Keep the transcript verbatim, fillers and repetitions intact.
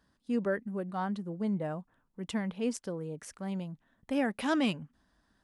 Hubert, who had gone to the window, returned hastily, exclaiming, "They are coming!"